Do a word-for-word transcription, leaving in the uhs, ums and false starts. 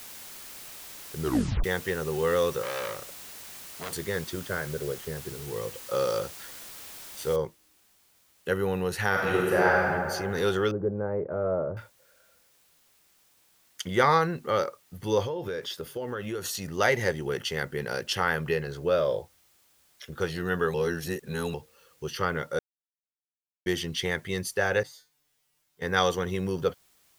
the middleweight champion of the world. Uh, once again, two-time middleweight champion of the world. Uh, so everyone was happy with that. It seemed like it was a really good night. Uh, Jan uh, Blachowicz, the former U F C light heavyweight champion, uh, chimed in as well, because you remember was trying to uh, division champion status, and that was when he moved up